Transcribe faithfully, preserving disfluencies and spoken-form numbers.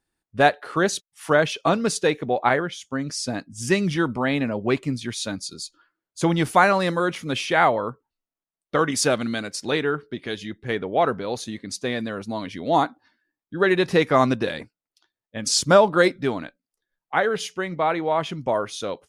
That crisp, fresh, unmistakable Irish Spring scent zings your brain and awakens your senses. So when you finally emerge from the shower, thirty-seven minutes later, because you pay the water bill so you can stay in there as long as you want, you're ready to take on the day. And smell great doing it. Irish Spring Body Wash and Bar Soap.